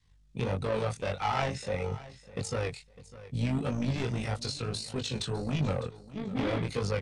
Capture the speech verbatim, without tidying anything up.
you know, going off that I thing, it's like you immediately have to sort of switch into a we mode, mm-hmm. you know, because like